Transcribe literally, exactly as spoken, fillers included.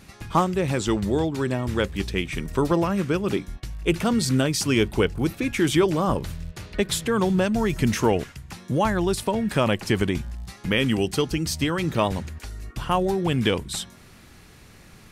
Honda has a world-renowned reputation for reliability. It comes nicely equipped with features you'll love: external memory control, wireless phone connectivity, manual tilting steering column, power windows,